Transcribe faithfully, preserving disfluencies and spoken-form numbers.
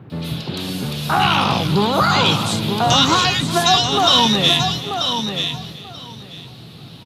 Oh, great! A high-fat moment!